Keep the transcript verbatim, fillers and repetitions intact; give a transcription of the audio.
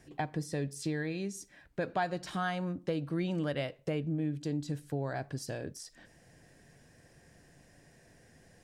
episode series. But by the time they greenlit it, they'd moved into four episodes.